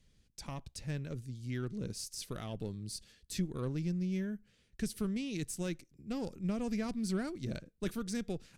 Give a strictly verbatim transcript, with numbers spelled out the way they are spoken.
top ten of the year lists for albums too early in the year. Because for me, it's like, no, not all the albums are out yet. Like, for example,